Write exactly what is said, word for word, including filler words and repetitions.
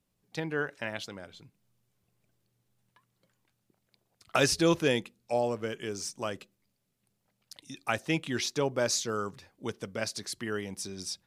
Tinder and Ashley Madison. I still think all of it is like, I think you're still best served with the best experiences